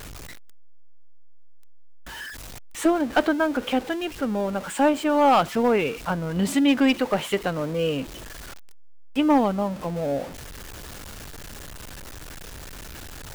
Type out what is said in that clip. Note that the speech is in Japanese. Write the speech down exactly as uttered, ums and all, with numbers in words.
そうなんです。あとなんかキャットニップもなんか最初はすごいあの盗み食いとかしてたのに、今はなんかも